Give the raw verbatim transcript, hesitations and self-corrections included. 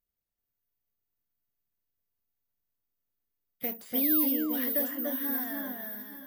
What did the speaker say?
كانت في واحدة اسمها